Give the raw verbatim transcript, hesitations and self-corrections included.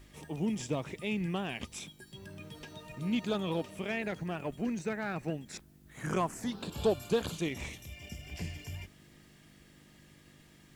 Woensdag één maart. Niet langer op vrijdag, maar op woensdagavond. Grafiek top dertig.